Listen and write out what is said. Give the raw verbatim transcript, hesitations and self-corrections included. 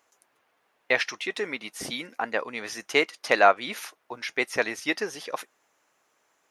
Er studierte Medizin an der Universität Tel Aviv und spezialisierte sich auf